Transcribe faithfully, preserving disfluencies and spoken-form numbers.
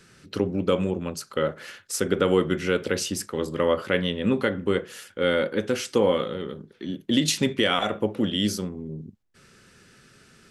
трубу до Мурманска с годовой бюджет российского здравоохранения. Ну, как бы, э, это что? Личный пиар, популизм?